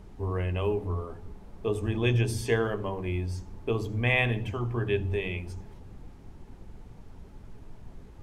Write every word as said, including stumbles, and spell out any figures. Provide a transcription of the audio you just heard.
and over, those religious ceremonies, those man-interpreted things.